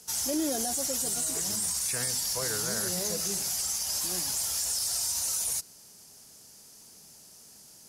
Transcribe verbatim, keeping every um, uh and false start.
Giant spider there.